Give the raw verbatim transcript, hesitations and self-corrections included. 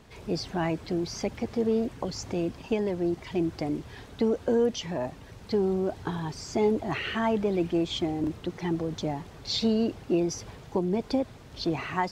is write to Secretary of State Hillary Clinton to urge her to uh, send a high delegation to Cambodia. She is committed. She has